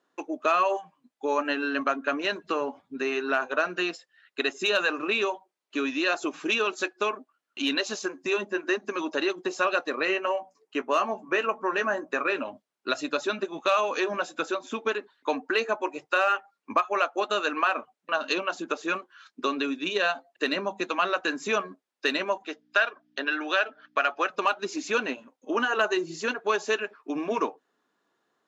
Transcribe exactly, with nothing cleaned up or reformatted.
Cucao, con el embancamiento de las grandes crecidas del río que hoy día ha sufrido el sector. Y en ese sentido, intendente, me gustaría que usted salga a terreno, que podamos ver los problemas en terreno. La situación de Cucao es una situación súper compleja porque está bajo la cuota del mar. Una, es una situación donde hoy día tenemos que tomar la atención, tenemos que estar en el lugar para poder tomar decisiones. Una de las decisiones puede ser un muro.